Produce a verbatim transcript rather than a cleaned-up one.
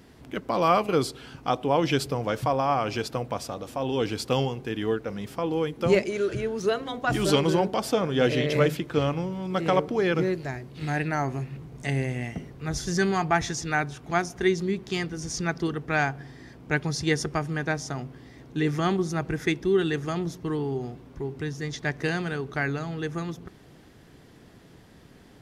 Porque palavras, a atual gestão vai falar, a gestão passada falou, a gestão anterior também falou. Então, e, e, e os anos vão passando. E os anos vão passando, e a é, gente vai ficando naquela é, poeira. Verdade. Marinalva, é, nós fizemos um abaixo-assinado de quase três mil e quinhentas assinaturas para conseguir essa pavimentação. Levamos na prefeitura, levamos para o presidente da Câmara, o Carlão, levamos...